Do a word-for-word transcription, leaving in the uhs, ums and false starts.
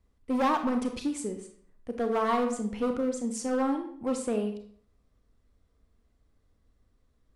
The yacht went to pieces, but the lives and papers and so on were saved.